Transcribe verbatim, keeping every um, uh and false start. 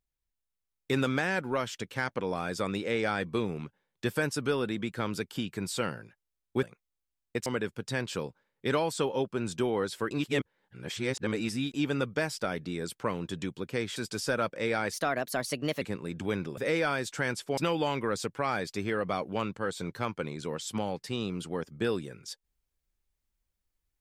In the mad rush to capitalize on the A I boom, defensibility becomes a key concern. With its formative potential, it also opens doors for even the best ideas prone to duplications to set up A I startups are significantly dwindling. With A I's transform, it's no longer a surprise to hear about one-person companies or small teams worth billions.